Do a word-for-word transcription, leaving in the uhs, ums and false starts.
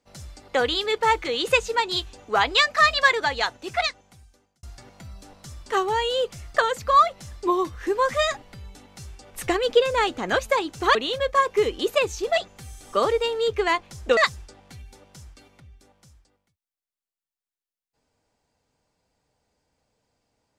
ドリームパーク伊勢志摩にワンニャンカーニバルがやってくる。かわいい、賢い、もふもふ、つかみきれない楽しさいっぱい。ドリームパーク伊勢志摩。ゴールデンウィークはど